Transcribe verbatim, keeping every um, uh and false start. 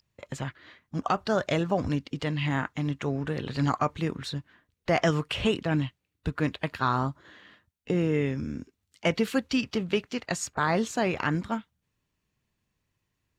altså, hun opdagede alvorligt i den her anekdote, eller den her oplevelse, da advokaterne begyndte at græde. Øh, er det fordi, det er vigtigt at spejle sig i andre?